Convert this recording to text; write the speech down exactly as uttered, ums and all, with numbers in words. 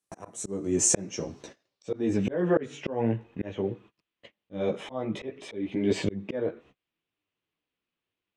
absolutely essential. So these are very, very strong metal, uh, fine tipped, so you can just sort of get it